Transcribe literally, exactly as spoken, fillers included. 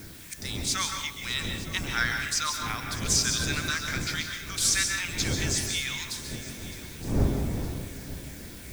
Dean Soki went and hired himself out to a citizen of that country who sent him to his field